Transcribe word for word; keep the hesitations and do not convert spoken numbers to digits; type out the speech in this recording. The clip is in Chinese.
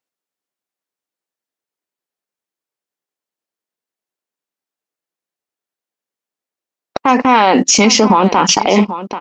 看看秦始皇长啥样